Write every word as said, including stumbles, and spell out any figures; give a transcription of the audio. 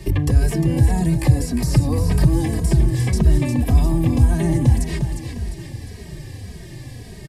It doesn't matter cause I'm so content, spending all my nights